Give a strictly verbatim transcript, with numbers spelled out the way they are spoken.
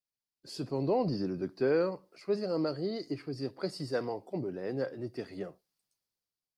Cependant, disait le docteur, choisir un mari et choisir précisément Combelaine n'était rien.